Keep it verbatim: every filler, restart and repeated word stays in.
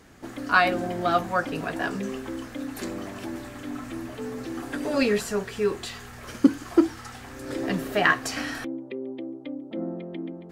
I love working with them. Oh, you're so cute. And fat.